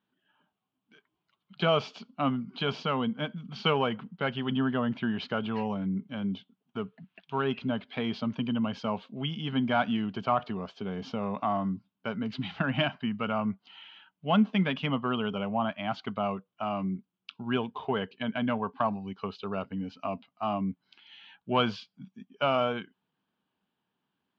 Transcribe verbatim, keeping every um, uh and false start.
Just, um, just so, in, so like Becky, when you were going through your schedule and and the breakneck pace, I'm thinking to myself, we even got you to talk to us today, so um, that makes me very happy. But um, one thing that came up earlier that I want to ask about um, real quick, and I know we're probably close to wrapping this up, um, was uh,